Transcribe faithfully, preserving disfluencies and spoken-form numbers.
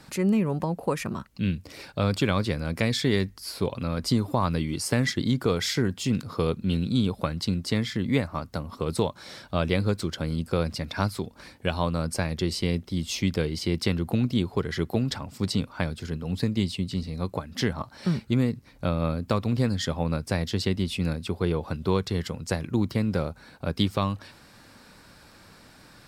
这内容包括什么？嗯，呃，据了解呢，该事业所呢计划呢与三十一个市郡和民意环境监视院哈、啊、等合作，呃，联合组成一个检查组，然后呢，在这些地区的一些建筑工地或者是工厂附近，还有就是农村地区进行一个管制哈、啊。嗯，因为呃，到冬天的时候呢，在这些地区呢，就会有很多这种在露天的呃地方。